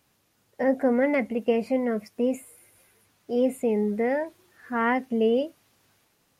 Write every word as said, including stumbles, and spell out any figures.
A common application of this is in the Hartley